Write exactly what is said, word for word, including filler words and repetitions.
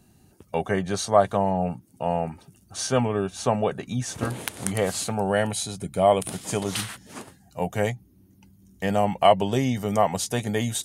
Okay, just like um um similar somewhat to Easter, we had Semiramis, the god of fertility. Okay, and um I believe, if I'm not mistaken, they used